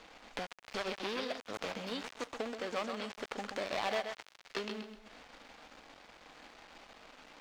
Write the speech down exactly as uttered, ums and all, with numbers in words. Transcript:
der Perihel, also der nächste Punkt, der sonnennächste Punkt der Erde, im